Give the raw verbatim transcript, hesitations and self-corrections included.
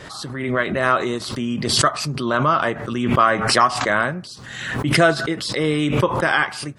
So reading right now is The Disruption Dilemma, I believe by Josh Gans, because it's a book that actually